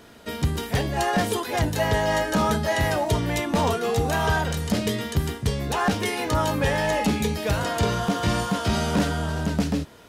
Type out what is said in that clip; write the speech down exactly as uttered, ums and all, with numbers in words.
Gente de su gente del norte, un mismo lugar, Latinoamérica.